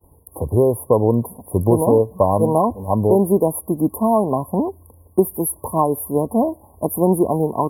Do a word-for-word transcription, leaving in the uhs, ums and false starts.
Verkehrsverbund für Busse, genau, Bahnen genau. in Hamburg. Wenn Sie das digital machen, ist es preiswerter, als wenn Sie an den Auto